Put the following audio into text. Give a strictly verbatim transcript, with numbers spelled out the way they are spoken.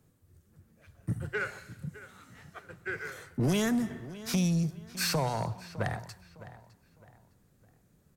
When he saw that,